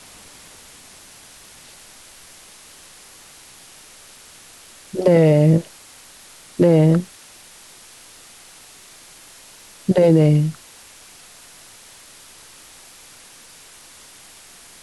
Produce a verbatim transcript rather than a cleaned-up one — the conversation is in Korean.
네, 네, 네네.